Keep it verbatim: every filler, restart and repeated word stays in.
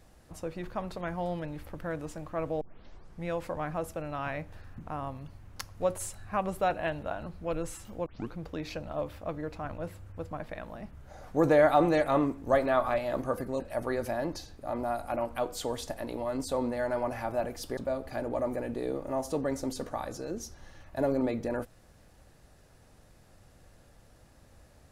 So if you've come to my home and you've prepared this incredible meal for my husband and I, um, what's how does that end then? What is what's the completion of, of your time with, with my family? We're there. I'm there. I'm right now. I am perfectly at every event. I'm not. I don't outsource to anyone. So I'm there, and I want to have that experience about kind of what I'm going to do, and I'll still bring some surprises, and I'm going to make dinner.